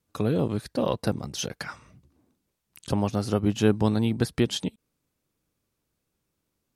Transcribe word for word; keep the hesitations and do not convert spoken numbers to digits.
kolejowych to temat rzeka. Co można zrobić, żeby było na nich bezpieczniej?